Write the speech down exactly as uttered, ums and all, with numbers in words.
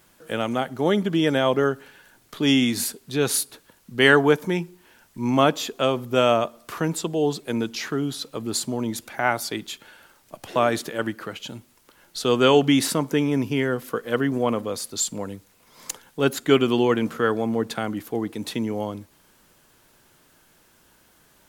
And I'm not going to be an elder. Please just bear with me. Much of the principles and the truths of this morning's passage applies to every Christian. So there will be something in here for every one of us this morning. Let's go to the Lord in prayer one more time before we continue on.